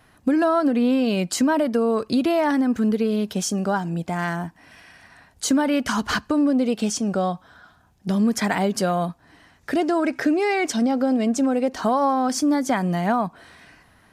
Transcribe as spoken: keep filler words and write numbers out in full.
물론 우리 주말에도 일해야 하는 분들이 계신 거 압니다. 주말이 더 바쁜 분들이 계신 거 너무 잘 알죠. 그래도 우리 금요일 저녁은 왠지 모르게 더 신나지 않나요?